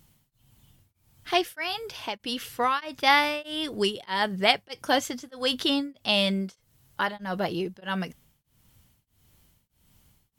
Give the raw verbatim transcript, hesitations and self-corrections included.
Hey friend, happy Friday. We are that bit closer to the weekend, and I don't know about you, but I'm